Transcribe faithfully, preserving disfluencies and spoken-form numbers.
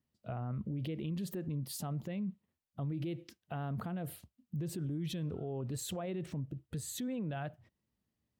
um, we get interested in something and we get um, kind of disillusioned or dissuaded from p- pursuing that